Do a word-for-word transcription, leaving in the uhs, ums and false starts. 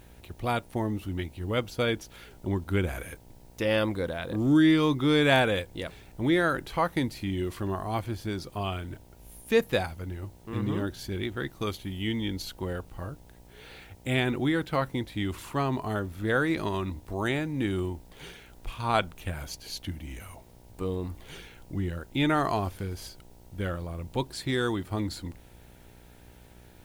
your platforms, we make your websites, and we're good at it. Damn good at it. Real good at it. Yep. And we are talking to you from our offices on Fifth Avenue in mm-hmm. New York City, very close to Union Square Park. And we are talking to you from our very own brand new podcast studio. Boom. We are in our office. There are a lot of books here. We've hung some